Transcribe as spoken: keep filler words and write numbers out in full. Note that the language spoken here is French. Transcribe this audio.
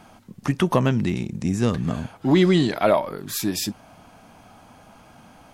plutôt quand même des, des hommes. Hein. Oui, oui. Alors, c'est... c'est...